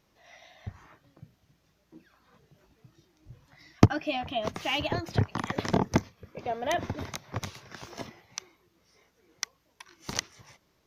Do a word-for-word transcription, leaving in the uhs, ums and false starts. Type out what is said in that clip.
Okay, okay, let's try again. Let's try again. We're gumming up.